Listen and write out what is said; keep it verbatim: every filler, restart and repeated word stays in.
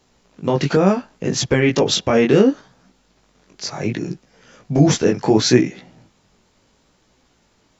Nautica and Sperry Top Spider, Cider, Boost and Kose.